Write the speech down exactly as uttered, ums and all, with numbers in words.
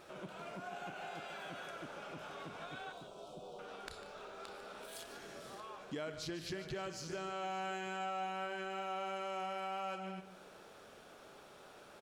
Gerçek şekerden